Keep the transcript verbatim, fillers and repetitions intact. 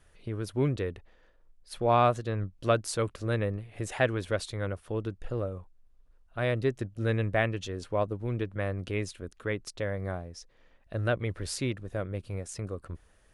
He was wounded. Swathed in blood-soaked linen, his head was resting on a folded pillow. I undid the linen bandages while the wounded man gazed with great staring eyes, and let me proceed without making a single complaint.